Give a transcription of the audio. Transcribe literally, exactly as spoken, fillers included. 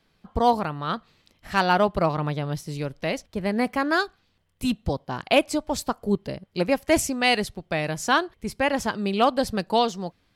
πρόγραμμα, χαλαρό πρόγραμμα για μέσα στις γιορτές και δεν έκανα τίποτα. Έτσι όπως τα ακούτε. Δηλαδή αυτές οι μέρες που πέρασαν, τις πέρασα μιλώντας με κόσμο